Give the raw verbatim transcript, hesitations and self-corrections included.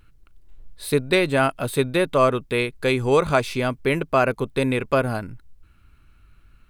ਸਿੱਧੇ ਜਾਂ ਅਸਿੱਧੇ ਤੌਰ ਉੱਤੇ ਕਈ ਹੋਰ ਹਾਸ਼ੀਆ ਪਿੰਡ ਪਾਰਕ ਉੱਤੇ ਨਿਰਭਰ ਹਨ।